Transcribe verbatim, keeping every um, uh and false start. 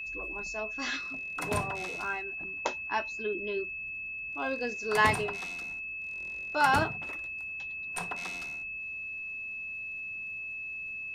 Just log myself out. Whoa, I'm an absolute noob. Probably because it's lagging. But